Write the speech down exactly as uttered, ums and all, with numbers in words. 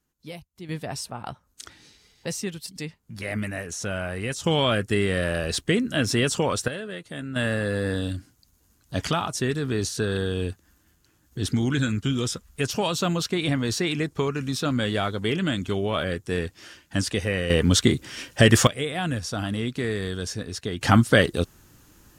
Ja, det vil være svaret. Hvad siger du til det? Jamen altså, jeg tror, at det er spændt. Altså, jeg tror stadigvæk, han øh, er klar til det, hvis, øh, hvis muligheden byder sig. Jeg tror så måske, han vil se lidt på det, ligesom Jakob Ellemann gjorde, at øh, han skal have, måske have det forærende, så han ikke øh, skal i kampvalg.